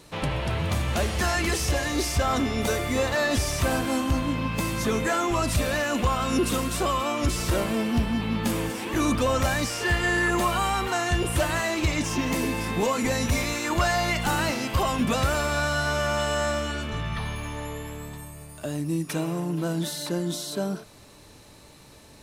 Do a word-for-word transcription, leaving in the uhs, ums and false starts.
爱得越深伤得越深，就让我绝望中重生。如果来世我们在一起，我愿意为爱狂奔，爱你到满身伤。